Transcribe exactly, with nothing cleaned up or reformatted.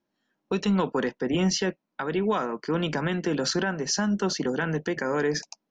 Hoy tengo por experiencia averiguado que únicamente los grandes santos y los grandes pecadores